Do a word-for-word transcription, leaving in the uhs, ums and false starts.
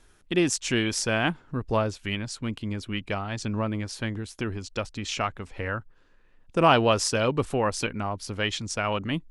"It is true, sir," replies Venus, winking his weak eyes and running his fingers through his dusty shock of hair, "that I was so before certain observations soured me.